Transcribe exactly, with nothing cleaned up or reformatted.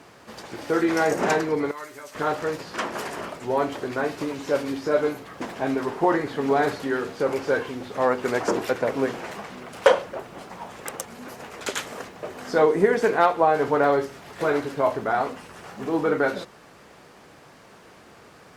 The thirty-ninth Annual Minority Health Conference, launched in nineteen seventy-seven, and the recordings from last year, several sessions, are at the next at that link. So here's an outline of what I was planning to talk about. A little bit about